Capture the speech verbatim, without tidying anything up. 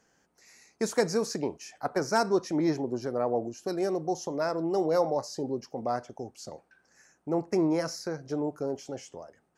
Isso quer dizer o seguinte: apesar do otimismo do general Augusto Heleno, Bolsonaro não é o maior símbolo de combate à corrupção. Não tem essa de nunca antes na história.